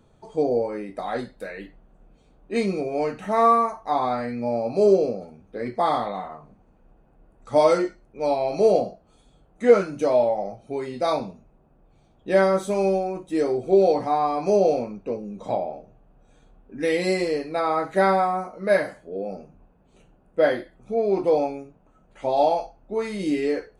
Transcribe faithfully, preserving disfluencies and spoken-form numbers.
陪大地，因為他愛我們的巴蘭，佢我們跟着回動，耶穌就和他們同行，你那家滅亡，被互動他歸於